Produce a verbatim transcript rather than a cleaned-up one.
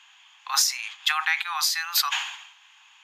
ଅଶୀ, ଯେଉଁଟାକି ଅଶୀରୁ ସତୁରୀ